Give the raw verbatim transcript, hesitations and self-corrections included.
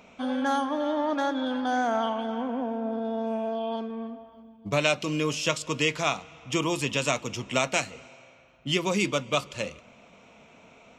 भला तुमने उस शख्स को देखा जो रोज़े जज़ा को झुटलाता है? ये वही बदबख्त है